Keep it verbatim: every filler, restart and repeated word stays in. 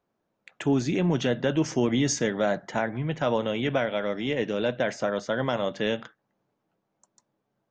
توزیع مجدد و فوری ثروت، ترمیم توانایی برقراری عدالت در سراسر مناطق